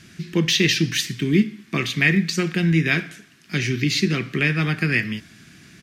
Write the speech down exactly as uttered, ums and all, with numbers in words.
pot ser substituït pels mèrits del candidat a judici del ple de l'Acadèmia.